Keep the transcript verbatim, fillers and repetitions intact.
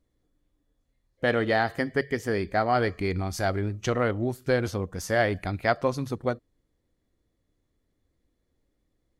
Pero ya gente que se dedicaba de que, no sé, abrir un chorro de boosters o lo que sea y canjear todos en su cuenta.